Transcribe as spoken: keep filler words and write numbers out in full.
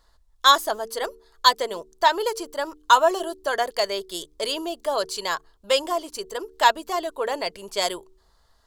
ఆ సంవత్సరం అతను తమిళ చిత్రం అవళొరు తొడర్కథైకి రీమేక్గా వచ్చిన బెంగాలీ చిత్రం కబితాలో కూడా నటించారు.